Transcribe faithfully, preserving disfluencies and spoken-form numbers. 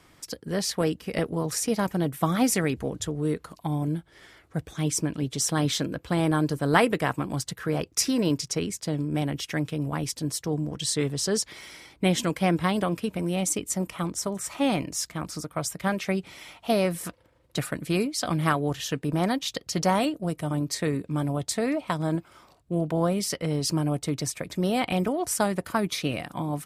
This week it will set up an advisory board to work on replacement legislation. The plan under the Labour government was to create ten entities to manage drinking waste and stormwater services. National campaigned on keeping the assets in councils' hands. Councils across the country have different views on how water should be managed. Today we're going to Manawatu. Helen Warboys is Manawatu District Mayor and also the co-chair of